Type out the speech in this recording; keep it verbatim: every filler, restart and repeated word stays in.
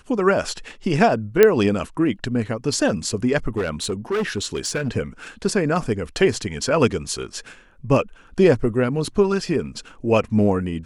For the rest, he had barely enough Greek to make out the sense of the epigram so graciously sent him, to say nothing of tasting its elegances. But the epigram was Politian's. What more need